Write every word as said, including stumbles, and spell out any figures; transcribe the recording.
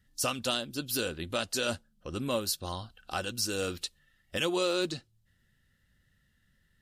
sometimes observing, but, uh, for the most part, unobserved. In a word,